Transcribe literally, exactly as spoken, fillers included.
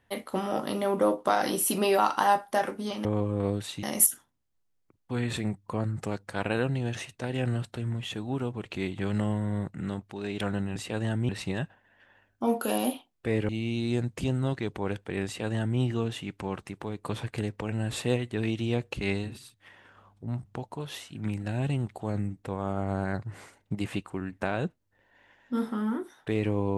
como en Europa y si me iba a adaptar bien Pero sí, a eso. pues en cuanto a carrera universitaria no estoy muy seguro porque yo no, no pude ir a la universidad de mi universidad, Ok, pero sí entiendo que por experiencia de amigos y por tipo de cosas que le ponen a hacer, yo diría que es un poco similar en cuanto a dificultad, ujú, pero